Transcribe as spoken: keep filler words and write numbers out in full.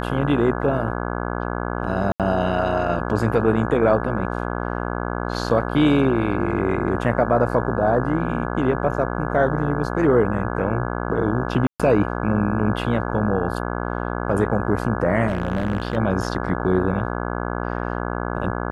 tinha direito a, a aposentadoria integral também. Só que eu tinha acabado a faculdade e queria passar para um cargo de nível superior, né? Então eu tive que sair. Não, não tinha como fazer concurso interno, né? Não tinha mais esse tipo de coisa, né?